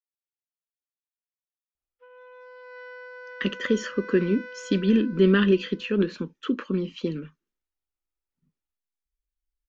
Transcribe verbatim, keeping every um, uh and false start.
Actrice reconnue, Sybil démarre l'écriture de son tout premier film.